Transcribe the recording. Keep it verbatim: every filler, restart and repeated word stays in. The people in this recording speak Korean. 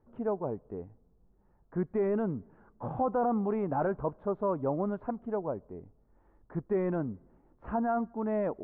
삼키려고 할 때, 그때에는 커다란 물이 나를 덮쳐서 영혼을 삼키려고 할 때, 그때에는 사냥꾼의